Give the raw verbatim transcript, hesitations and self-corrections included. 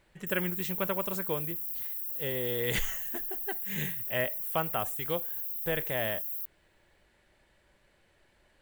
ventitré minuti e cinquantaquattro secondi. E è fantastico perché